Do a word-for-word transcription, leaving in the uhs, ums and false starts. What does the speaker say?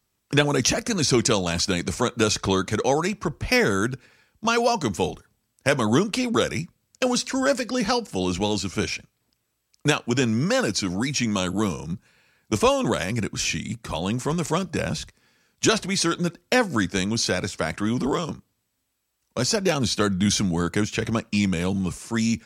Now, when I checked in this hotel last night, the front desk clerk had already prepared my welcome folder, had my room key ready, and was terrifically helpful as well as efficient. Now, within minutes of reaching my room, the phone rang, and it was she calling from the front desk just to be certain that everything was satisfactory with the room. I sat down and started to do some work. I was checking my email and the free